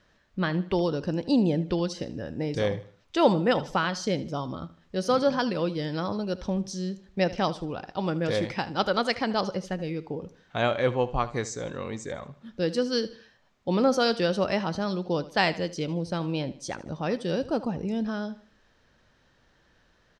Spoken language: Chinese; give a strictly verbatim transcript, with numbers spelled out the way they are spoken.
蛮多的，可能一年多前的那种，就我们没有发现，你知道吗？有时候就他留言，然后那个通知没有跳出来，我们没有去看，然后等到再看到说，哎、欸，三个月过了。还有 Apple Podcast 很容易这样。对，就是我们那时候就觉得说，哎、欸，好像如果再在节目上面讲的话，就觉得、欸、怪怪的，因为他